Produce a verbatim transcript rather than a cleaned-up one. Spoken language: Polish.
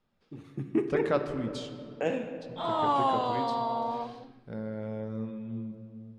T K Twitch. T K Twitch.